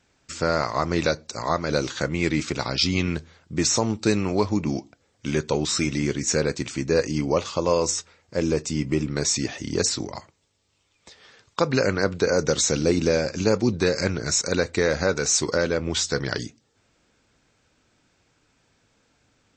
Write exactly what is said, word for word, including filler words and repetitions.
فعملت عمل الخمير في العجين بصمت وهدوء لتوصيل رسالة الفداء والخلاص التي بالمسيح يسوع. قبل أن أبدأ درس الليلة لابد أن أسألك هذا السؤال مستمعي: